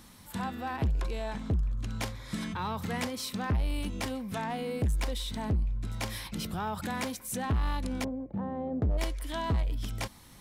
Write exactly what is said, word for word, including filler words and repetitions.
verweigert. Auch wenn ich schweig, du weißt Bescheid. Ich brauch gar nichts sagen, ein Blick reicht.